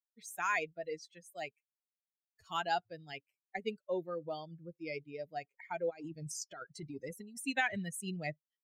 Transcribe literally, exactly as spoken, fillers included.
side, but is just like caught up and like, I think overwhelmed with the idea of like, how do I even start to do this? And you see that in the scene with